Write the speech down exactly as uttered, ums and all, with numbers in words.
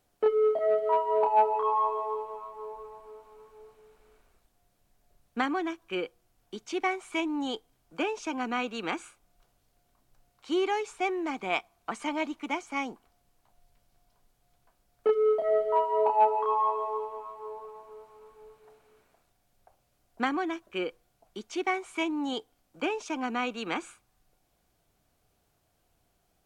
まもなく一番線に電車が参ります。黄色い線までお下がりください。まもなく一番線に電車が参ります。